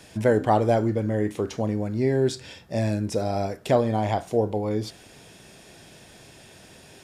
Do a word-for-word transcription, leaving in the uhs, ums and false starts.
I'm very proud of that. We've been married for twenty-one years, and uh, Kelly and I have four boys.